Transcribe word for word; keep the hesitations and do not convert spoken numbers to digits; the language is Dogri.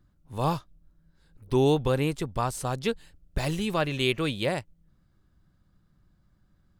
वाह्! दो ब'रें च बस्स अज्ज पैह्‌ली बारी लेट होई ऐ।